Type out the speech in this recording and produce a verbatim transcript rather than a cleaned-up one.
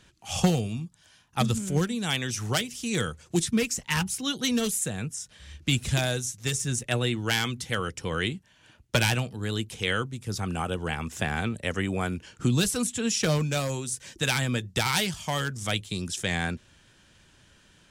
home of the mm-hmm. 49ers right here, which makes absolutely no sense because this is L A Ram territory. But I don't really care because I'm not a Ram fan. Everyone who listens to the show knows that I am a die-hard Vikings fan.